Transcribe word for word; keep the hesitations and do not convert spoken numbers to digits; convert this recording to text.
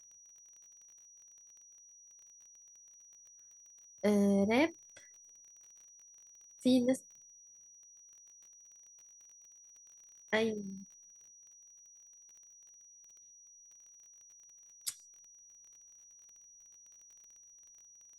آه راب. في ناس. ايوه.